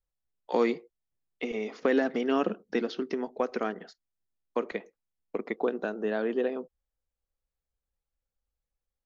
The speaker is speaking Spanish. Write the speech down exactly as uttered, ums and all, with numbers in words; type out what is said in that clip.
hoy eh, fue la menor de los últimos cuatro años. ¿Por qué? Porque cuentan del abril del año